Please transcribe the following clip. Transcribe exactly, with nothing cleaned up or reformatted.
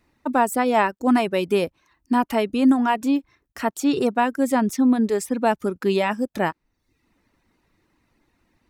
बाजाया गनायबाय दे, नाथाय बे नङादि खाथि एबा गोजान सोमोन्दो सोरबाफोर गैया होत्रा।